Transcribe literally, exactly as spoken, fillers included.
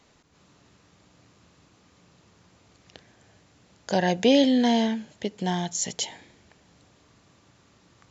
корабельная пятнадцать